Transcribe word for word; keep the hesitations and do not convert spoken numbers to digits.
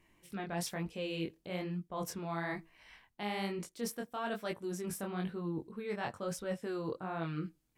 my best friend Kate in Baltimore. And just the thought of like losing someone who, who you're that close with, who, um,